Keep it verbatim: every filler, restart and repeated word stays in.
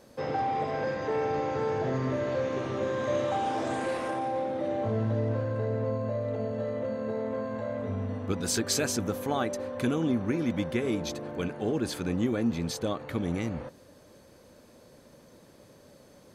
But the success of the flight can only really be gauged when orders for the new engine start coming in.